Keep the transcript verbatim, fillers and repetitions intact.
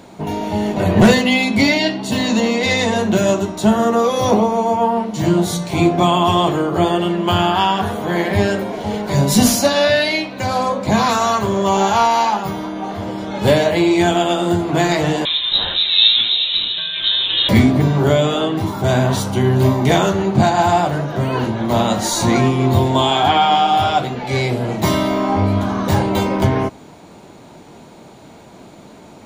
And when you get to the end of the tunnel, just keep on running, my friend, 'cause this ain't no kind of life that a young man. You can run faster than gunpowder, but you might see the light again.